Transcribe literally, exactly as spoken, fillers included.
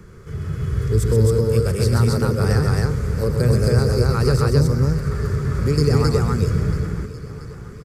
उसको एक अच्छे नाम से नाम लगाया और कहने लगा कि आजा आजा सुनो बीड़ी ले आवांगे